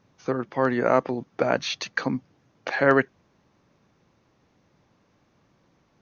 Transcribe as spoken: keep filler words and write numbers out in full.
third-party Apple badge to compare it